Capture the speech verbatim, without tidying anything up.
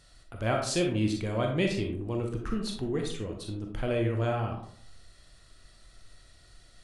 About seven years ago I met him in one of the principal restaurants in the Palais Royal.